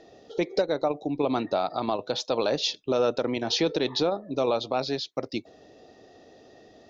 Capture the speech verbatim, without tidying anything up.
Aspecte que cal complementar amb el que estableix la determinació tretze de les bases particulars.